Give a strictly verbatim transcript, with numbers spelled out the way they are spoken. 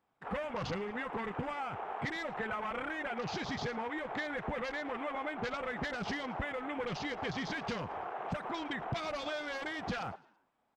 ¿Cómo se durmió Courtois? Creo que la barrera, no sé si se movió, que después veremos nuevamente la reiteración, pero el número siete, Cisecho, sacó un disparo de derecha.